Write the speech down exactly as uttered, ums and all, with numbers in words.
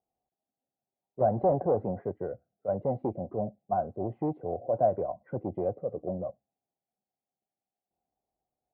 软件特性是指软件系统中满足需求或代表设计决策的功能。